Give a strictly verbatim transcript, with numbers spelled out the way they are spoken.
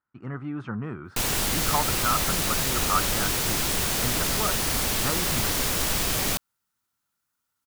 The interviews or news, you call the shots and listen to your podcast too. And guess what? Now you can